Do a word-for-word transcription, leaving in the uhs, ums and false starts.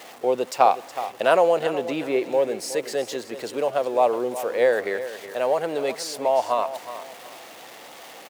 or the top. And I don't want him to deviate more than six inches because we don't have a lot of room for error here. And I want him to make small hop.